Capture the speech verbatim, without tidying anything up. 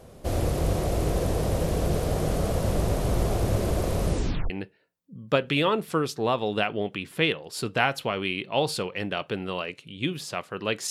But beyond first level, that won't be fatal. So that's why we also end up in the, like, you've suffered. Like,